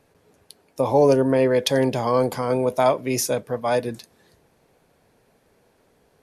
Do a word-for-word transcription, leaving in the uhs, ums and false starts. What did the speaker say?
The holder may return to Hong Kong without visa provided.